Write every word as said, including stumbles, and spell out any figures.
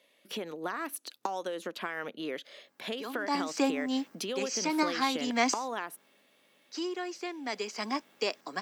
can last all those retirement years, pay for health care, deal with inflation, all aspects. 黄色い線まで下がってお待